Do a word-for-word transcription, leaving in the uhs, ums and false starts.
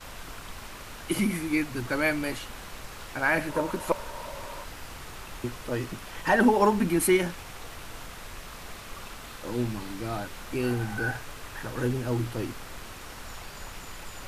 ايزي جدا. تمام ماشي. انا عارف انت ممكن تفكر. طيب هل هو اوروبي الجنسيه؟ اوه ماي جاد جامد ده، احنا قريبين قوي. طيب